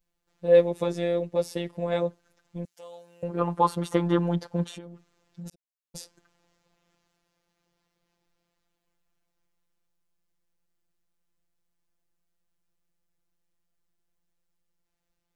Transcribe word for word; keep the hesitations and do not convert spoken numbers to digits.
É, eu vou fazer um passeio com ela. Então eu não posso me estender muito contigo.